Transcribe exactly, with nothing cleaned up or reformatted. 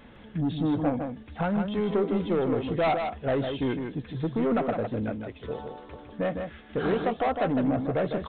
西日本さんじゅうど以上の日が来週続くような形になってきそうですね。で大阪あたり見ますと来週